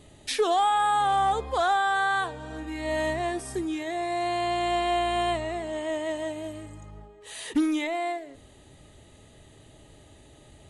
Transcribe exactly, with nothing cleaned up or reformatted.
说别思念念